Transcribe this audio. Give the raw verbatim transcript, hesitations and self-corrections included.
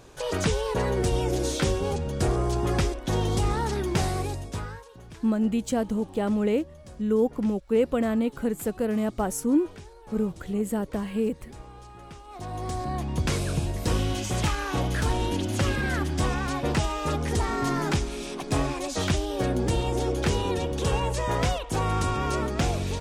मंदीच्या धोक्यामुळे लोक मोकळेपणाने खर्च करण्यापासून रोखले जात आहेत.